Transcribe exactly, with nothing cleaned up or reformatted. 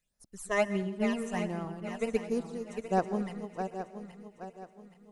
Beside me, yes, I know. And vindication to that woman, by that woman, by that woman.